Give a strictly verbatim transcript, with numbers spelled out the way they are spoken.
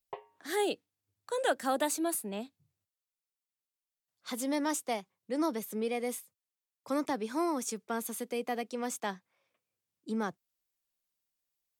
はい、今度顔出しますね。はじめまして、ルノベスミレです。この度本を出版させていただきました。今